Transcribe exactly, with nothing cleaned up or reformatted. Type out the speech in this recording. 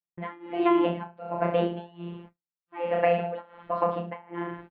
นะก็ยังเห็นครับปกตินี่ใครจะไปรู้ล่ะว่าเขาคิดแบบนั้น